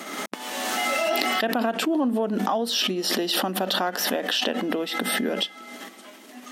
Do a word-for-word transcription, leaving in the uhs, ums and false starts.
Reparaturen wurden ausschließlich von Vertragswerkstätten durchgeführt.